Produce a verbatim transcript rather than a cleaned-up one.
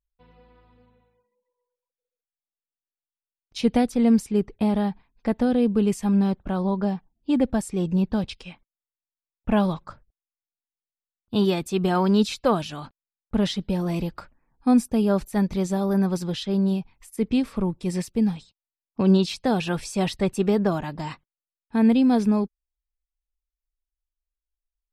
Читателям Слит-Эра, которые были со мной от пролога и до последней точки. Пролог. «Я тебя уничтожу», — прошипел Эрик. Он стоял в центре зала на возвышении, сцепив руки за спиной. «Уничтожу всё, что тебе дорого». Анри мазнул